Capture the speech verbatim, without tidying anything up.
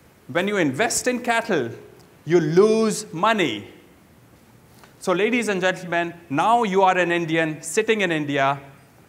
When you invest in cattle, you lose money. So ladies and gentlemen, now you are an Indian sitting in India.